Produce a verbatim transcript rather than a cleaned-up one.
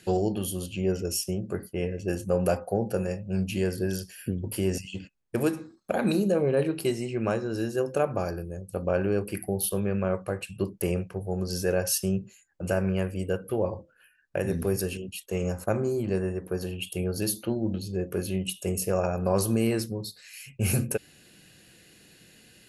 todos os dias assim, porque às vezes não dá conta, né? Um dia, às vezes, o Sim. que exige. Eu vou, para mim, na verdade, o que exige mais, às vezes, é o trabalho, né? O trabalho é o que consome a maior parte do tempo, vamos dizer assim, da minha vida atual. Aí Hum. depois a gente tem a família, daí depois a gente tem os estudos, depois a gente tem, sei lá, nós mesmos.